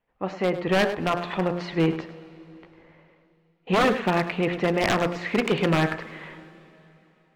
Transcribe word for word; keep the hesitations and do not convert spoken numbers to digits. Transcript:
was hij druipnat van het zweet. Heel vaak heeft hij mij aan het schrikken gemaakt,